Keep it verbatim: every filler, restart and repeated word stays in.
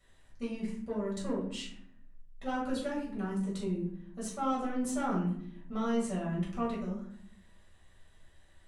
The youth bore a torch. Glaucus recognized the two as father and son, miser and prodigal.